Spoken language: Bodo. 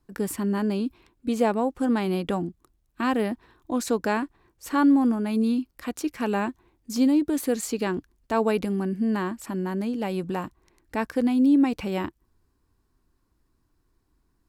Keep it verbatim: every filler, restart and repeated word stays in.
गोसारनानै बिजाबाव फोरमायनाय दं आरो अश'कआ सान मन'नायनि खाथि खाला जिनै बोसोर सिगां दावबायदोंमोन होनना सान्नानै लायोब्ला गाखोनायनि मायथाइया